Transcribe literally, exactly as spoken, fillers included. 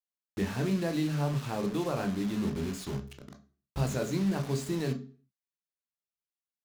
به همین دلیل هم هر دو برنده نوبل صلح شدند. پس از این نخستین